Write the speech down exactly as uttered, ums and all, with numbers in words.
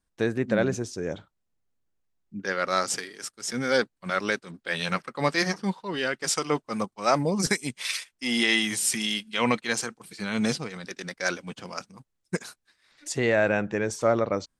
Entonces, literal Mm, es estudiar. De verdad, sí, es cuestión de ponerle tu empeño, ¿no? Pero como te dije, es un hobby, hay que hacerlo cuando podamos y, y, y si ya uno quiere ser profesional en eso, obviamente tiene que darle mucho más, ¿no? Sí, Adrián, tienes toda la razón.